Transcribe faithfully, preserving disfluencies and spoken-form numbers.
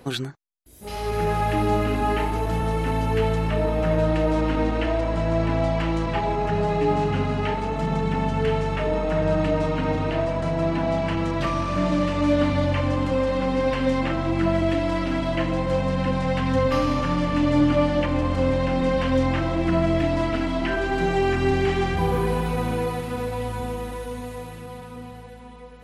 нужно.